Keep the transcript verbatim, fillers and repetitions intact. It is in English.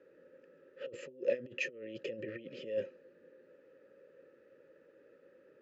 Her full obituary can be read here.